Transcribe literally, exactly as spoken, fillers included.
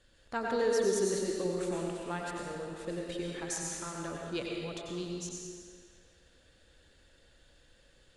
Douglas was a little overfond of life though, and Philip Hugh hasn't found out yet what it means.